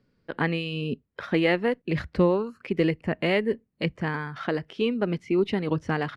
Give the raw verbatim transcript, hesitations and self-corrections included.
אני חייבת לכתוב כדי לתעד את החלקים במציאות שאני רוצה להכניס.